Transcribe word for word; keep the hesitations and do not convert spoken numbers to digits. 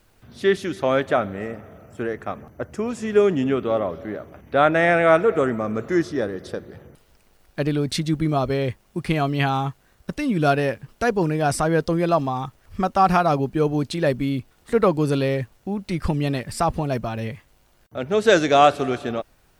ရှေ့ရှုဆောင်ရွက်ကြမယ်ဆိုတဲ့အခါမှာအထူးစည်းလုံးညီညွတ်သွားတာကိုတွေ့ရပါတယ်ဒါနိုင်ငံတကာလွှတ်တော်တွေမှာမတွေ့ရှိရတဲ့အချက်ပဲအဲ့ဒီလိုချီးကျူးပြီးမှပဲဦးခင်အောင်မြင့်ဟာအသိယူလာတဲ့တိုက်ပုံတွေကစာရွက်သုံးရက်လောက်မှာမှတ်သားထားတာကိုပြောဖို့ကြီးလိုက်ပြီးလွှတ်တော်ကိုယ်စားလှယ်ဦးတီခွန်မြတ်နဲ့စဖွင့်လိုက်ပါတယ်နှုတ်ဆက်စကားဆိုလို့ရှိရင်တော့